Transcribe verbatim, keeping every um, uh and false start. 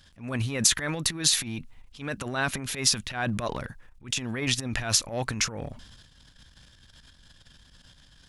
and when he had scrambled to his feet, he met the laughing face of Tad Butler, which enraged him past all control.